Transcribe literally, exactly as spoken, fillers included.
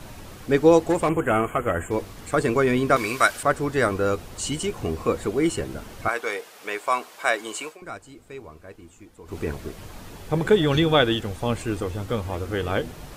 美国国防部长哈格尔说，朝鲜官员应当明白，发出这样的袭击恐吓是危险的。他还对美方派隐形轰炸机飞往该地区作出辩护。他们可以用另外的一种方式走向更好的未来。